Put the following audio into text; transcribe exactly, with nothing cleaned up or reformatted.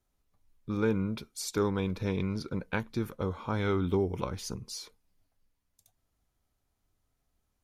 Lind still maintains an active Ohio law license.